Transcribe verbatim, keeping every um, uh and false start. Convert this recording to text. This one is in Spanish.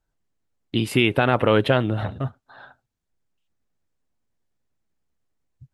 Y sí, están aprovechando.